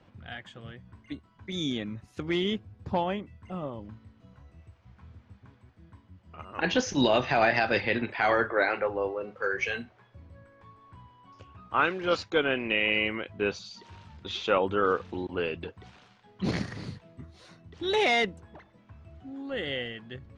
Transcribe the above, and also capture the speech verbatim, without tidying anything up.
actually. Be Bean three point oh. I just love how I have a hidden power ground Alolan Persian. I'm just gonna name this shelter Lid. Lid! Lid.